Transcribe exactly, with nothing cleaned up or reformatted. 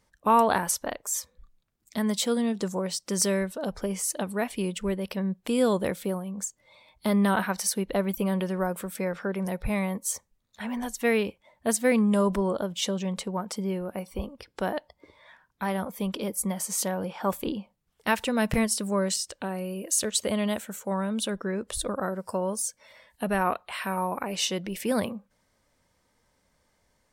all aspects. And the children of divorce deserve a place of refuge where they can feel their feelings and not have to sweep everything under the rug for fear of hurting their parents. I mean, that's very that's very noble of children to want to do, I think, but I don't think it's necessarily healthy. After my parents divorced, I searched the internet for forums or groups or articles about how I should be feeling.